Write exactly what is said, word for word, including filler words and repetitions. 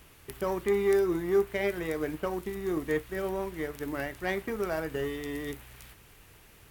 They sold to you, you can't live, and sold to you, they still won't give them rank, rank to the light of day.